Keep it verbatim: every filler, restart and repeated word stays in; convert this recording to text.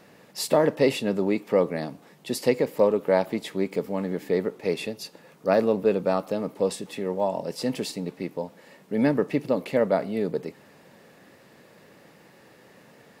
Start a Patient of the Week program. Just take a photograph each week of one of your favorite patients, write a little bit about them, and post it to your wall. It's interesting to people. Remember, people don't care about you, but they